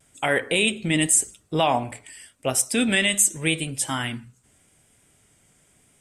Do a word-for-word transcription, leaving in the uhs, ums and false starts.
are eight minutes long, plus two minutes reading time.